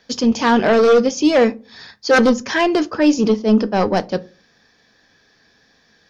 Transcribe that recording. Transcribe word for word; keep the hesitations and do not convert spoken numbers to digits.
in town earlier this year, so it is kind of crazy to think about what took